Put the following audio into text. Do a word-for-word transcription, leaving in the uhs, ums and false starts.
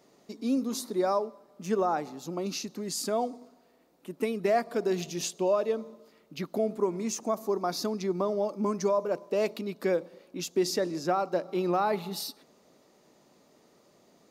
Industrial de Lages, uma instituição que tem décadas de história, de compromisso com a formação de mão, mão de obra técnica especializada em Lages,